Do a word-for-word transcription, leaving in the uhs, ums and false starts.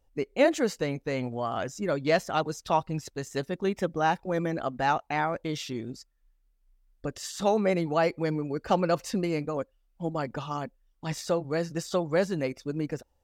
the interesting thing was, you know, yes, I was talking specifically to Black women about our issues, but so many white women were coming up to me and going, oh my God, I so res- this so resonates with me because